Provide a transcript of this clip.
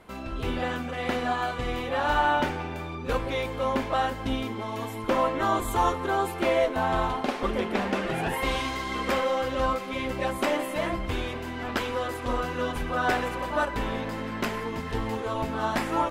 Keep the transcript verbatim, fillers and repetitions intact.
y la enredadera, lo que compartimos con nosotros queda, porque el calor es así, todo lo que te hace sentir, amigos con los cuales compartir un futuro más.